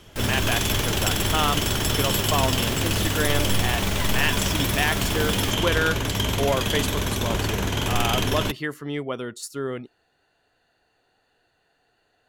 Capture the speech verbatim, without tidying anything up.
the matt baxter show dot com. You can also follow me on Instagram at Matt C. Baxter, Twitter, or Facebook as well, too. Uh, I'd love to hear from you, whether it's through an